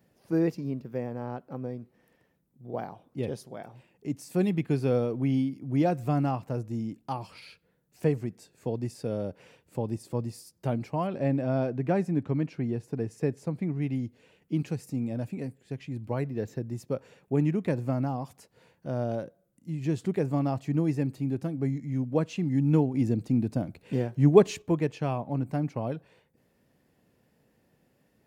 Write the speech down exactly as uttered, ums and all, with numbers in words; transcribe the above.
thirty into Van Aert. I mean, wow, yeah. just wow. It's funny because uh, we we had Van Aert as the arch favorite for this uh, for this for this time trial, and uh, the guys in the commentary yesterday said something really interesting, and I think it's actually it's Bridie that said this. But when you look at Van Aert, uh, you just look at Van Aert, you know he's emptying the tank, but you, you watch him, you know he's emptying the tank. Yeah. You watch Pogačar on a time trial.